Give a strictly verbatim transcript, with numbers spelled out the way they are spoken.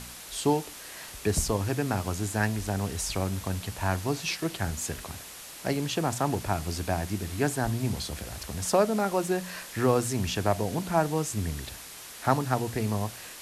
صبح به صاحب مغازه زنگ میزنه و اصرار میکنه که پروازش رو کنسل کنه. اگه میشه مثلا با پرواز بعدی بره یا زمینی مسافرت کنه. صاحب مغازه راضی میشه و با اون پرواز نمیره. همون هواپیما